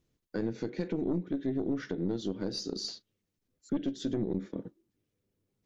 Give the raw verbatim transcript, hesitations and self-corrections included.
Eine Verkettung unglücklicher Umstände, so heißt es, führte zu dem Unfall.